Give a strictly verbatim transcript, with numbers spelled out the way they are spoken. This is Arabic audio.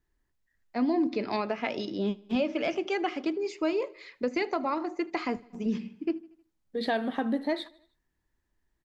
ممكن، اه ده حقيقي، يعني هي في الاخر كده ضحكتني شويه، بس هي طبعها ست حزين. مش عارفة، ما حبيتهاش.